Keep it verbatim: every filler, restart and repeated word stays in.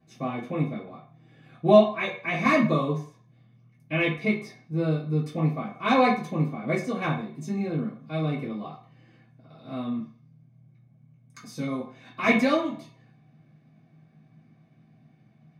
It's five, twenty-five watt. Well, I, I had both, and I picked the, the twenty-five. I like the twenty-five. I still have it. It's in the other room. I like it a lot. Um, so, I don't...